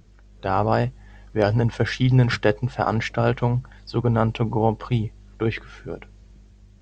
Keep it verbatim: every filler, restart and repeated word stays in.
Dabei werden in verschiedenen Städten Veranstaltungen, sogenannte Grand Prix, durchgeführt.